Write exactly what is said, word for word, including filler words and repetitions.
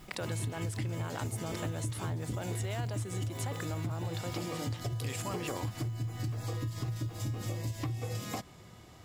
des Landeskriminalamts Nordrhein-Westfalen. Wir freuen uns sehr, dass Sie sich die Zeit genommen haben und heute hier sind. Ich freue mich auch.